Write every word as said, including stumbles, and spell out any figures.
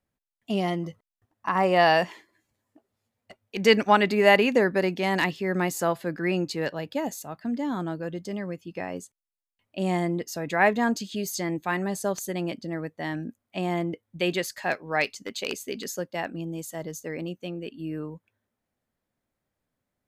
And I uh, didn't want to do that either. But again, I hear myself agreeing to it. Like, yes, I'll come down. I'll go to dinner with you guys. And so I drive down to Houston, find myself sitting at dinner with them. And they just cut right to the chase. They just looked at me and they said, is there anything that you